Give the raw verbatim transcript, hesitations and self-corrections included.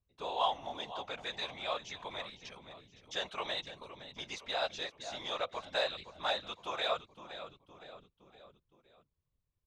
Ha un momento per vedermi oggi pomeriggio. Centro medico. Mi dispiace, signora Portelli, ma il dottore oggi...